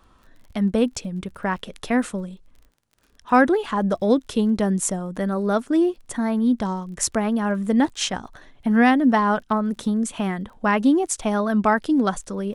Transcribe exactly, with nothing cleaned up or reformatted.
and begged him to crack it carefully. Hardly had the old king done so than a lovely tiny dog sprang out of the nutshell and ran about on the king's hand, wagging its tail and barking lustily